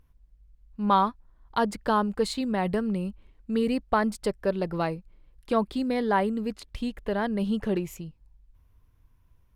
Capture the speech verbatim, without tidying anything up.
ਮਾਂ, ਅੱਜ ਕਾਮਕਸ਼ੀ ਮੈਡਮ ਨੇ ਮੇਰੇ ਪੰਜ ਚੱਕਰ ਲਗਵਾਏ ਕਿਉਂਕਿ ਮੈਂ ਲਾਈਨ ਵਿੱਚ ਠੀਕ ਤਰ੍ਹਾਂ ਨਹੀਂ ਖੜ੍ਹੀ ਸੀ।